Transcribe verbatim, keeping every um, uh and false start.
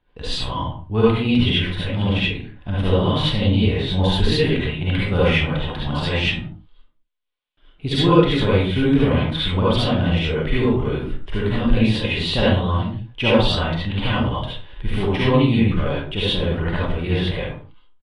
Smart, working in digital technology, and for the last ten years more specifically in conversion rate optimization. He's worked his way through the ranks from website manager at PureGroove through companies such as Stellarline, JobSite and Camelot before joining Unipro just over a couple of years ago.